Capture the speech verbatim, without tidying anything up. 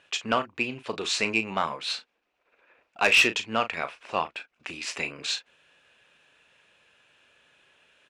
not been for the Singing Mouse, I should not have thought these things.